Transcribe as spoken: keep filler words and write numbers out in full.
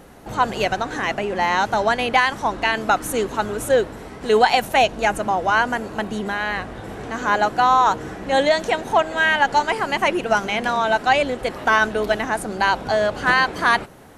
ความละเอียดมันต้องหายไปอยู่แล้วแต่ว่าในด้านของการแบบสื่อความรู้สึกหรือว่าเอฟเฟกต์อยากจะบอกว่ามันมันดีมากนะคะแล้วก็เนื้อเรื่องเข้มข้นมากแล้วก็ไม่ทำให้ใครผิดหวังแน่นอนแล้วก็อย่าลืมติดตามดูกันนะคะสำหรับเออภาคพัด